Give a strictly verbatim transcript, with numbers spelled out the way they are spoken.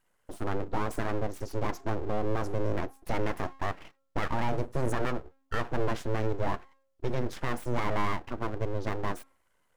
Müslümanlık doğa sevenler için gerçekten bulunmaz bir nimet, cennet hatta. Ya oraya gittiğin zaman aklın başından gidiyor. Bir gün çıkarsın yerle, kafamı dinleyeceğim dersin.